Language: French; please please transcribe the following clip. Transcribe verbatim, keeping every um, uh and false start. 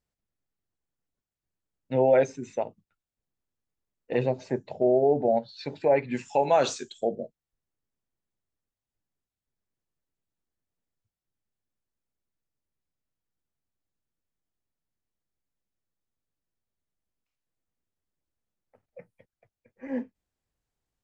Ouais, c'est ça. Et genre, c'est trop bon. Surtout avec du fromage, c'est trop bon.